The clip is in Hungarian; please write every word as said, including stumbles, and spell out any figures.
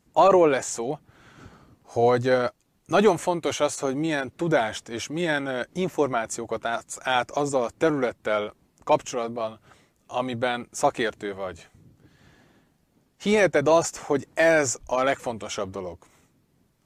Arról lesz szó, hogy nagyon fontos az, hogy milyen tudást és milyen információkat adsz át azzal a területtel kapcsolatban, amiben szakértő vagy. Hiheted azt, hogy ez a legfontosabb dolog.